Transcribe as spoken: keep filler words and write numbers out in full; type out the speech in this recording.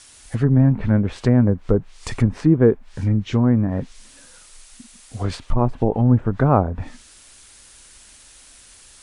Every man can understand it, but to conceive it and enjoin it was possible only for God.